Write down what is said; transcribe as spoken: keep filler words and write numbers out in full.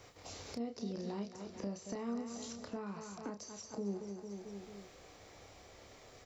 Daddy likes the science class at school.